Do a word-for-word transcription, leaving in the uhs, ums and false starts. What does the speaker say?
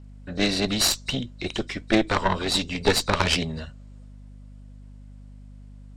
des hélices π est occupé par un résidu d'asparagine.